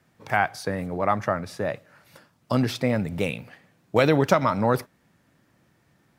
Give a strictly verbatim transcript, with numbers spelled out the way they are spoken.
Pat's saying or what I'm trying to say. Understand the game. Whether we're talking about North